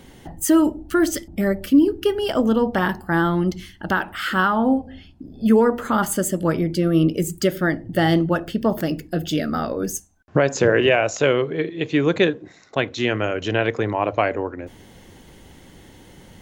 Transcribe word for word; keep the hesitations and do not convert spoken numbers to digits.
So first, Eric, can you give me a little background about how your process of what you're doing is different than what people think of G M Os? Right, Sarah. Yeah. So if you look at like G M O, genetically modified organisms,